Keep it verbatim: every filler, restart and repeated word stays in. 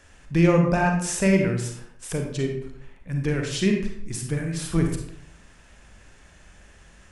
"They are bad sailors," said Jip, "and their ship is very swift."